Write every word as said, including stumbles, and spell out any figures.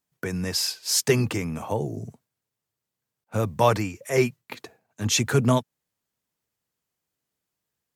in this stinking hole. Her body ached, and she could not